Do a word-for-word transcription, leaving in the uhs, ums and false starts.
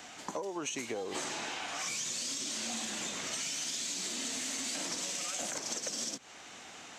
Over she goes.